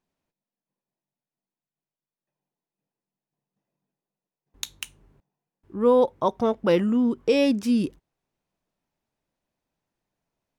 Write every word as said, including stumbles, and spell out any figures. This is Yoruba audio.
Ro ọ̀kan pẹ̀lú èjì.